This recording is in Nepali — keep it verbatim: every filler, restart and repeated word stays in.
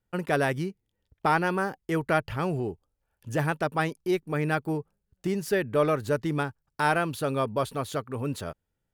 का लागि, पानामा एउटा ठाउँ हो जहाँ तपाईँ एक महिनाको तिन सय डलर जतिमा आरामसँग बस्न सक्नुहुन्छ।